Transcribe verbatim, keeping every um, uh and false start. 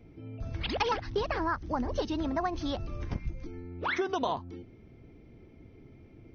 哎呀，别打了，我能解决你们的问题。真的吗？